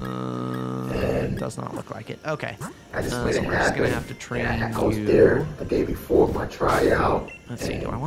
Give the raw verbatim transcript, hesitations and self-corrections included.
Uh, does not look like it. Okay. I just uh, so we're just gonna have to train you. I was there the day before my tryout. Let's see. Do I want